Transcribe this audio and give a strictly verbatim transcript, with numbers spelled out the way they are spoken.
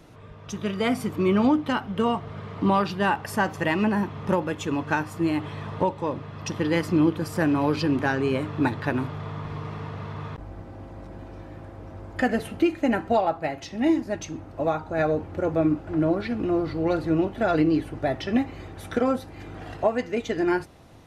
četrdeset minuta do možda sat vremena, probat ćemo kasnije oko četrdeset minuta sa nožem da li je mekano. Kada su tikve na pola pečene, znači ovako evo probam nožem, nož ulazi unutra ali nisu pečene skroz, ove dve će da nastaviti.